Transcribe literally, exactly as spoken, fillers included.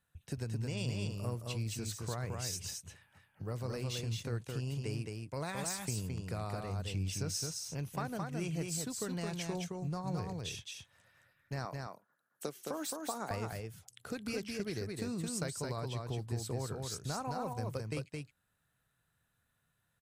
to the, to the name, name of, of Jesus, Jesus Christ. Christ. Revelation, Revelation thirteen, they, they blasphemed God, God and Jesus, Jesus. And finally, and finally they had, they had supernatural, supernatural knowledge. knowledge. Now, now the first, the first five, five could be could attributed, attributed to, to psychological, psychological disorders. disorders. Not all Not of them, all but, them, but they